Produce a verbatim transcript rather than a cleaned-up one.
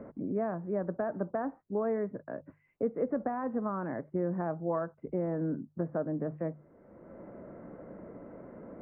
Yeah, yeah. The be- the best lawyers. Uh, it's it's a badge of honor to have worked in the Southern District.